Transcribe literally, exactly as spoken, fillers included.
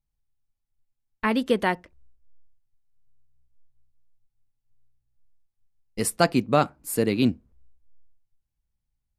Ariketak. Ez dakit ba, zer egin.